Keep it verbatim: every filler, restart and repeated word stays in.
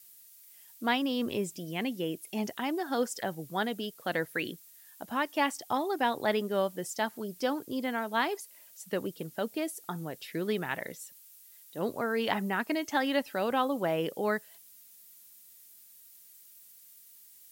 My name is Deanna Yates, and I'm the host of Wanna Be Clutter-Free, a podcast all about letting go of the stuff we don't need in our lives so that we can focus on what truly matters. Don't worry, I'm not going to tell you to throw it all away or